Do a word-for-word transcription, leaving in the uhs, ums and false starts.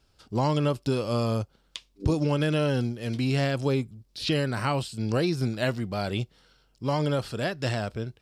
long enough to uh, put one in her and, and be halfway sharing the house and raising everybody, long enough for that to happen.